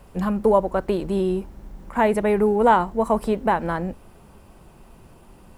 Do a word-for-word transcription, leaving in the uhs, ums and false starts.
ทำตัวปกติดีใครจะไปรู้ล่ะว่าเขาคิดแบบนั้น